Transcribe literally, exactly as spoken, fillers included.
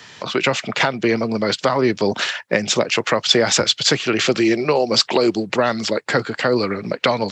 which often can be among the most valuable intellectual property assets, particularly for the enormous global brands like Coca-Cola and McDonald's.